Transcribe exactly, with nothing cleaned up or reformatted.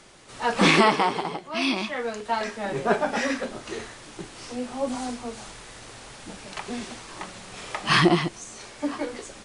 Okay. Wasn't sure, but we thought it probably was. Okay. Wait, hold on, hold on. Okay.